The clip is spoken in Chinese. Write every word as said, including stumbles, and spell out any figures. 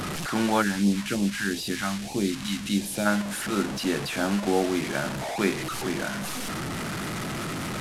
中国人民政治协商会议第三次届全国委员会会员。